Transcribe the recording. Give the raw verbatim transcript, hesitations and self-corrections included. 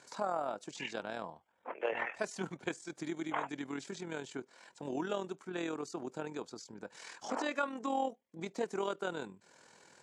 스타 출신이잖아요. 네. 패스면 패스, 드리블이면 드리블, 슛이면 슛. 정말 올라운드 플레이어로서 못하는 게 없었습니다. 허재 감독 밑에 들어갔다는